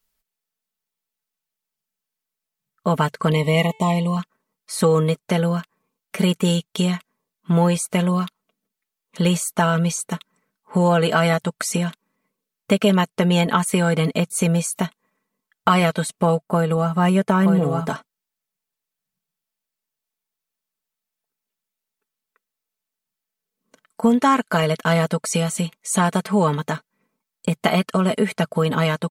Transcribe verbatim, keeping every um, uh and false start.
Ovatko ne vertailua, suunnittelua, kritiikkiä, muistelua, listaamista, huoliajatuksia, tekemättömien asioiden etsimistä, ajatuspoukkoilua vai jotain Poilua. muuta? Kun tarkkailet ajatuksiasi, saatat huomata, että et ole yhtä kuin ajatukset.